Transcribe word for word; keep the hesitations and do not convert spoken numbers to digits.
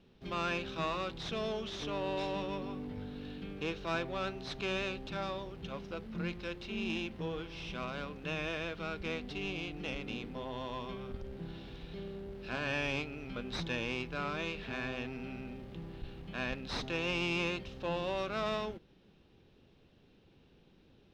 My heart so sore, if I once get out of the prickety bush, I'll never get in any more. Hangman, stay thy hand, and stay it for a